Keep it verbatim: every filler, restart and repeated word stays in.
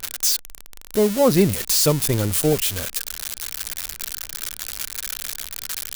There was in it something unfortunate.